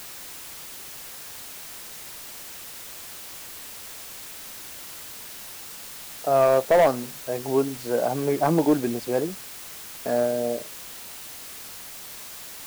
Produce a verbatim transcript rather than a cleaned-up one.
آه طبعا جولز اهم اهم جول بالنسبه لي. آه